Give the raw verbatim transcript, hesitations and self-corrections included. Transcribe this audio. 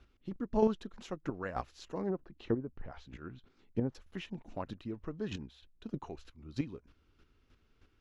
He proposed to construct a raft strong enough to carry the passengers and a sufficient quantity of provisions to the coast of New Zealand.